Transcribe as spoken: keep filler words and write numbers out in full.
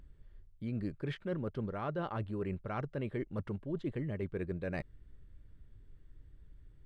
இங்கு கிருஷ்ணர் மற்றும் ராதா ஆகியோரின் பிரார்த்தனைகள் மற்றும் பூஜைகள் நடைபெறுகின்றன.